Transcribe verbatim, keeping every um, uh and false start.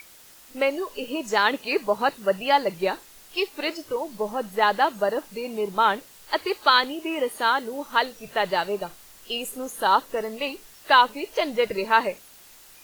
ਮੈਨੂੰ ਇਹ ਜਾਣ ਕੇ ਬਹੁਤ ਵਧੀਆ ਲੱਗਿਆ ਕਿ ਫਰਿੱਜ ਤੋਂ ਬਹੁਤ ਜ਼ਿਆਦਾ ਬਰਫ਼ ਦੇ ਨਿਰਮਾਣ ਅਤੇ ਪਾਣੀ ਦੇ ਰਸਾਂ ਨੂੰ ਹੱਲ ਕੀਤਾ ਜਾਵੇਗਾ। ਇਸ ਨੂੰ ਸਾਫ਼ ਕਰਨ ਲਈ ਕਾਫ਼ੀ ਝੰਜਟ ਰਿਹਾ ਹੈ।